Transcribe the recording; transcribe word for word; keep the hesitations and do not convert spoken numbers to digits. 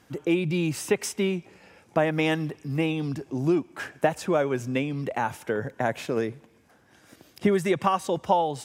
A D sixty by a man named Luke. That's who I was named after, actually. He was the Apostle Paul's